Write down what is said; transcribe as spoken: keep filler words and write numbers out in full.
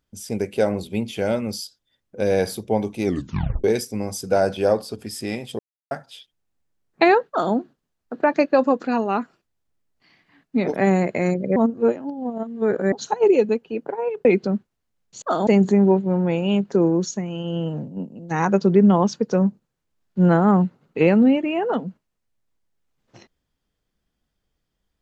assim, daqui a uns vinte anos, é, supondo que estou numa cidade autossuficiente, Eu não. Pra que que eu vou pra lá? É, é, eu, eu, eu sairia daqui pra ir, Peito. Não, sem desenvolvimento, sem nada, tudo inóspito. Não, eu não iria, não.